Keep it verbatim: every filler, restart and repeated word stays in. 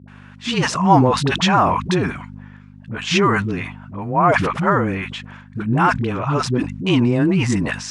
She is almost a child, too. Assuredly, a wife of her age could not give a husband any uneasiness.